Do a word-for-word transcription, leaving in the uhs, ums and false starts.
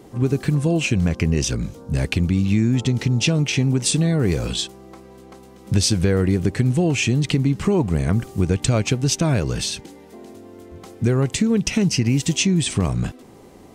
with a convulsion mechanism that can be used in conjunction with scenarios. The severity of the convulsions can be programmed with a touch of the stylus. There are two intensities to choose from: